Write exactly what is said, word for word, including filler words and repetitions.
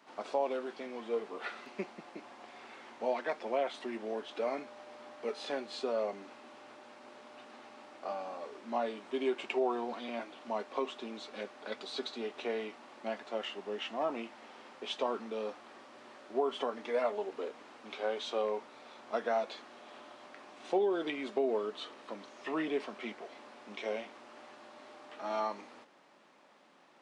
I thought everything was over. Well, I got the last three boards done, but since um, uh, my video tutorial and my postings at, at the sixty-eight K Macintosh Liberation Army is starting to, word's starting to get out a little bit. Okay, so I got four of these boards from three different people. Okay, um,